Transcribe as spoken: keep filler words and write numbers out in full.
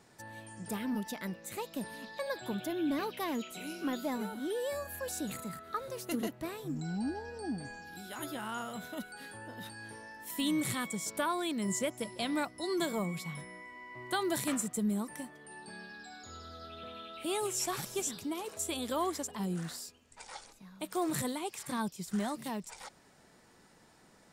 Daar moet je aan trekken en dan komt er melk uit. Maar wel heel voorzichtig, anders doet het pijn. Oeh. Ja, ja. Fien gaat de stal in en zet de emmer onder Rosa. Dan begint ze te melken. Heel zachtjes knijpt ze in Rosa's uiers. Er komen gelijk straaltjes melk uit.